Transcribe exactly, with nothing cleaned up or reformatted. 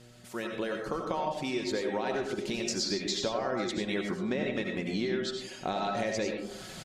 Friend Blair Kirchhoff, he is a writer for the Kansas City Star. He has been here for many, many, many years. Uh, has a